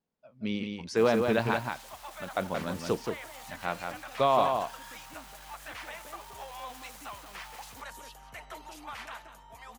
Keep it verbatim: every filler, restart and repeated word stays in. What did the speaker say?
มีผมซื้อวันพฤหัสมันปันผลวันศุกร์นะครับก็